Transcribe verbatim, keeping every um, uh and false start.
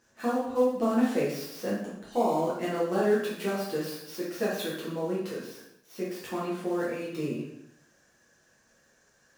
How Pope Boniface sent Paul in a letter to Justus, successor to Mellitus, six twenty-four A D.